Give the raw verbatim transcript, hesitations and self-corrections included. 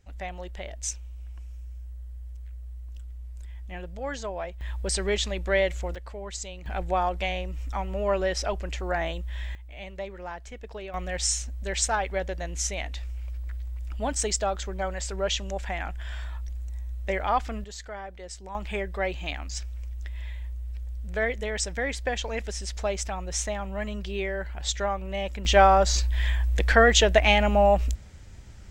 family pets. Now, the borzoi was originally bred for the coursing of wild game on more or less open terrain, and they relied typically on their their sight rather than scent. Once these dogs were known as the Russian Wolfhound. They are often described as long-haired greyhounds. Very, there's a very special emphasis placed on the sound running gear, a strong neck and jaws, the courage of the animal,